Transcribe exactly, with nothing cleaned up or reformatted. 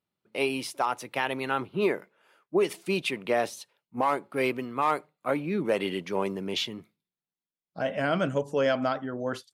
A Stotts Academy, and I'm here with featured guest Mark Graban. Mark, are you ready to join the mission? I am, and hopefully I'm not your worst